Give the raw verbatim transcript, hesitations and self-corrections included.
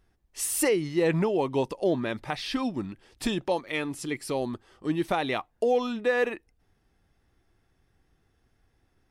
säger något om en person, typ om ens liksom ungefärliga ålder,